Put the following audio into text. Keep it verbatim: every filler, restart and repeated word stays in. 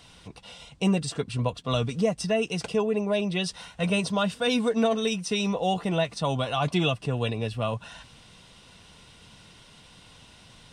in the description box below. But yeah, today is Kill Winning Rangers against my favourite non-league team, Auchinleck Talbot. I do love Kill Winning as well.